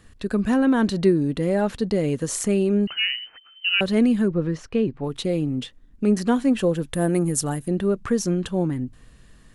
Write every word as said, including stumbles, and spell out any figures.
to compel a man to do day after day the same without any hope of escape or change means nothing short of turning his life into a prison torment.